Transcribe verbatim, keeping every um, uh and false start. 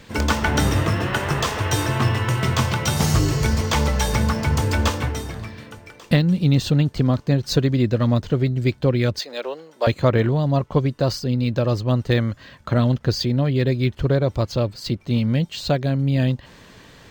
Էն իննսունինք թիմակներ ծրիբիլի դրամատրվին Վիկտորիացիներուն պայքարելու համար կովիդ տասնինը դարազբան թեմ Crown Casino երեք իր թուրերը բացավ Սիդնեի մեջ, սակայն միայն